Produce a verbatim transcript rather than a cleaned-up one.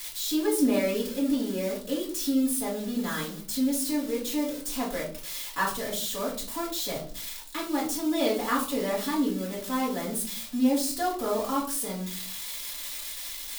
She was married in the year eighteen seventy-nine to Mister Richard Tebrick after a short courtship, and went to live after their honeymoon at Rylands near Stokoe, Oxon.